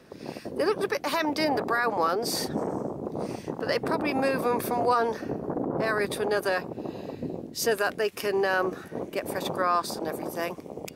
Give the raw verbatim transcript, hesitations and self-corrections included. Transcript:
They looked a bit hemmed in, the brown ones, but they probably move them from one area to another so that they can um, get fresh grass and everything.